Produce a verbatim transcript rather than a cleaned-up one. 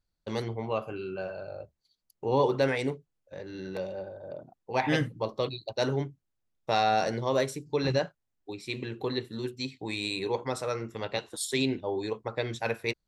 كمان هو في ال... وهو قدام عينه ال... واحد امم بلطجي قتلهم. فان هو بقى يسيب كل ده ويسيب كل الفلوس دي ويروح مثلا في مكان في الصين او يروح مكان مش عارف فين،